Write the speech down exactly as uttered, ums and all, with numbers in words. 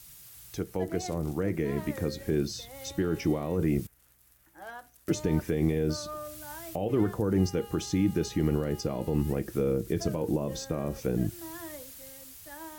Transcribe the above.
to focus on reggae because of his spirituality. Interesting thing is, all the recordings that precede this Human Rights album, like the It's About Love stuff and